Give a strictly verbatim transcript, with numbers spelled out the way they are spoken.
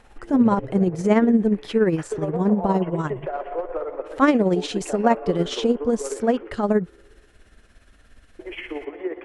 Pick them up and examined them curiously one by one. Finally, she selected a shapeless, slate-colored